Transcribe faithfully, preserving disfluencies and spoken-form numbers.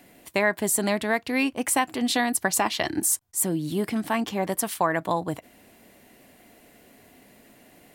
Therapists in their directory accept insurance for sessions, so you can find care that's affordable with